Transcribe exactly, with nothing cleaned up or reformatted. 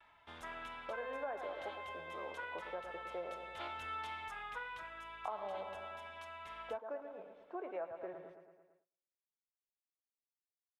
それ以外ではボクシングを少しやってて、あの逆に一人でやってるんです。